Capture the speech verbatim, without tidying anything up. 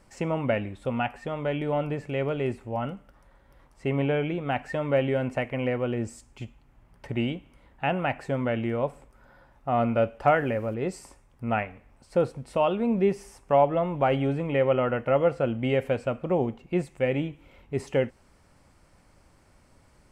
maximum value. So maximum value on this level is one. Similarly, maximum value on second level is three, and maximum value of on the third level is nine. So solving this problem by using level order traversal B F S approach is very straightforward.